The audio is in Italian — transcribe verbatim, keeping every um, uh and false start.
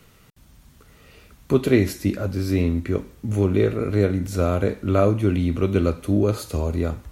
Potresti ad esempio voler realizzare l'audiolibro della tua storia.